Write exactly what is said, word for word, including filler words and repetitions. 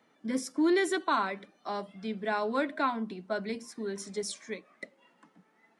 The school is a part of the Broward County Public Schools district.